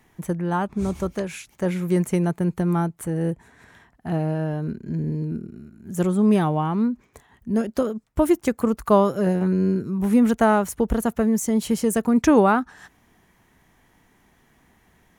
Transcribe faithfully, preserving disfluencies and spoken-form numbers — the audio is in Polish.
pięćset lat, no to też, też więcej na ten temat y, y, y, zrozumiałam. No to powiedzcie krótko, y, bo wiem, że ta współpraca w pewnym sensie się zakończyła.